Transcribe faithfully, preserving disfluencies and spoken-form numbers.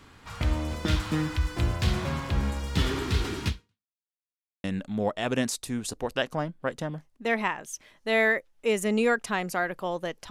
And more evidence to support that claim, right, Tamara? There has. There is a New York Times article that